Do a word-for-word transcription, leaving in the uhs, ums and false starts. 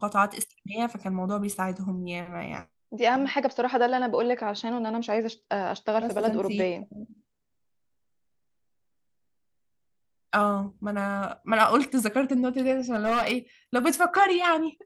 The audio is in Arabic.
قطعات إسلامية، فكان الموضوع بيساعدهم ياما يعني. دي اهم حاجه بصراحه، ده اللي انا بقولك عشانه، ان انا مش عايزه أشت- اشتغل في بس بلد فانتي اوروبيه. اه ما انا ما انا قلت ذكرت النقطة دي عشان اللي هو ايه، لو بتفكري يعني